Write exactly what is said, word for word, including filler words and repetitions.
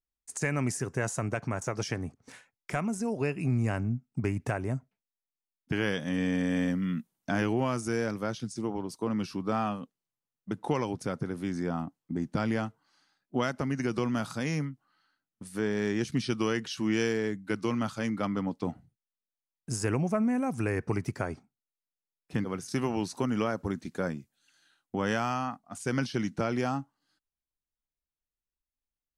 סצנה מסרטי הסנדק מהצד השני. כמה זה עורר עניין באיטליה? תראה, האירוע הזה, הלוויה של סילביו ברלוסקוני, משודר בכל ערוצי הטלוויזיה באיטליה. הוא היה תמיד גדול מהחיים, ויש מי שדואג שהוא יהיה גדול מהחיים גם במותו. זה לא מובן מאליו לפוליטיקאי. כן, אבל סילביו ברלוסקוני לא היה פוליטיקאי. הוא היה הסמל של איטליה,